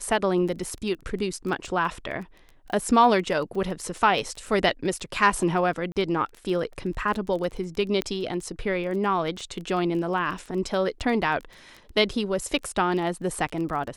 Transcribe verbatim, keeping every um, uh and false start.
Settling the dispute produced much laughter. A smaller joke would have sufficed, for that Mister Casson, however, did not feel it compatible with his dignity and superior knowledge to join in the laugh, until it turned out that he was fixed on as the second broadest